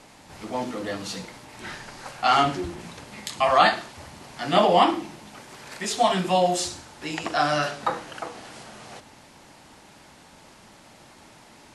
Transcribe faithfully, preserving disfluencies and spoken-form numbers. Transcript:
It won't go down the sink. Um, all right, another one. This one involves the uh,